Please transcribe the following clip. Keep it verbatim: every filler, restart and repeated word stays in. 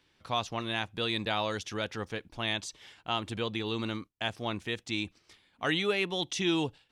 It costs one point five billion dollars to retrofit plants um, to build the aluminum F one fifty. Are you able to